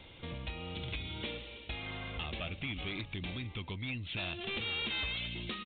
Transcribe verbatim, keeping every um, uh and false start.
A partir de este momento comienza